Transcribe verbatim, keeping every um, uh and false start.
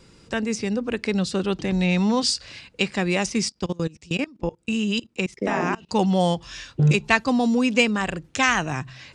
Están diciendo, pero es que nosotros tenemos escabiasis todo el tiempo y está claro. como está como muy demarcada